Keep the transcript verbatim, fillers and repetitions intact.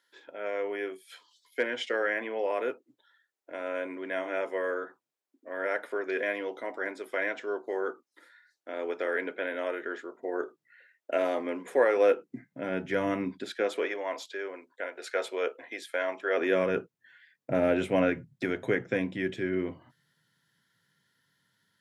Uh, we have finished our annual audit, uh, and we now have our our A C for the annual comprehensive financial report uh, with our independent auditors report. Um, and before I let uh, John discuss what he wants to and kind of discuss what he's found throughout the audit, uh, I just want to give a quick thank you to